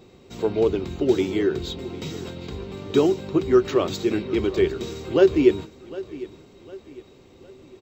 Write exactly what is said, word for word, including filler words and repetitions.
for more than forty years. Don't put your trust in an imitator. Let the